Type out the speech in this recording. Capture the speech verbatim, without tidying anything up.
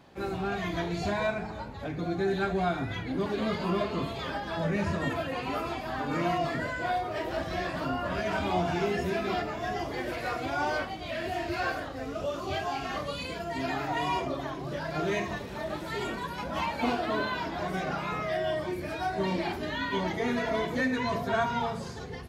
Nada más legalizar al Comité del Agua, no venimos por otros, por eso, por eso, por eso, sí, sí. A ver, ¿con qué, con qué demostramos